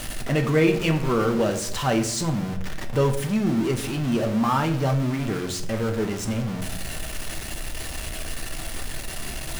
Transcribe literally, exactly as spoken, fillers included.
And a great emperor was Tai Sung, though few, if any, of my young readers ever heard his name.